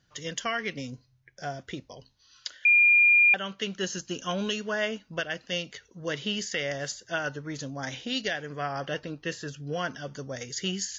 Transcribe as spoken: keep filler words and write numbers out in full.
in targeting uh, people. I don't think this is the only way, but I think what he says, uh, the reason why he got involved, I think this is one of the ways. He's